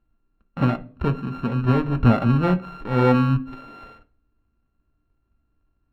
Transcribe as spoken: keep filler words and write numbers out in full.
Ja, das ist ein sehr guter Ansatz. Ähm